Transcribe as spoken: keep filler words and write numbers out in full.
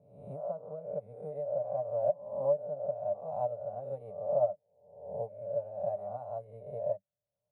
हिंसात्मक भिक्टोरिया सरकारद्वारा मोरिसन सरकारको आलोचना गरिएको छ। पोप भिक्टोरियाको कार्यमा हाल देखिएका